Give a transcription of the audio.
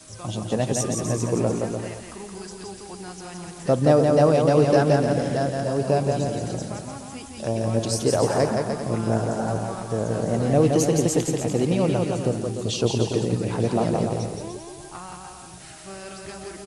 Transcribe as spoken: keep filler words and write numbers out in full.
عشان تنافس الناس دي كلها. طب ناوي ناوي ناوي تعمل ناوي تعمل ماجستير او حاجه ولا يعني ناوي تسلك سلسله الاكاديميه ولا هتفضل في الشغل وكده الحاجات اللي عملها؟